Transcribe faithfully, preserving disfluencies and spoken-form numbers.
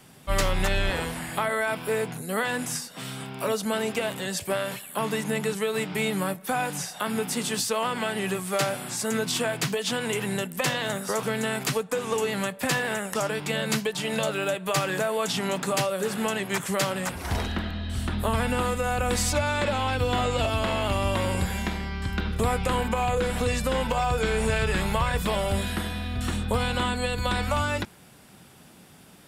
I rap ignorance, all this money getting spent. All these niggas really be my pets. I'm the teacher, so I'm on you to vet. Send the check, bitch, I need an advance. Broke her neck with the Louis in my pants. Caught again, bitch, you know that I bought it. That what you call it, this money be chronic. Oh, I know that I said I belong, but don't bother, please don't bother hitting my phone when I'm in my mind.